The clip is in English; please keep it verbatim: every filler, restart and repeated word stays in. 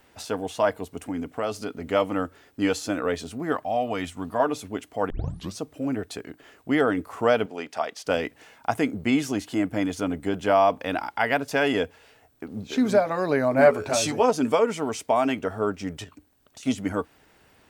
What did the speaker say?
several cycles between the president, the governor, the U S Senate races. We are always, regardless of which party, just a point or two. We are an incredibly tight state. I think Beasley's campaign has done a good job, and I, I got to tell you, she was out early on advertising. She was, and voters are responding to her. Excuse me, her